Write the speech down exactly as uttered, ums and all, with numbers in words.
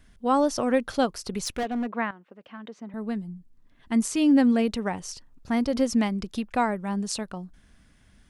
Wallace ordered cloaks to be spread on the ground for the Countess and her women, and seeing them laid to rest, planted his men to keep guard round the circle.